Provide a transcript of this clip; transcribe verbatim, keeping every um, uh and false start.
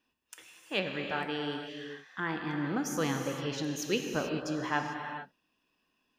Hey everybody. I am mostly on vacation this week, but we do have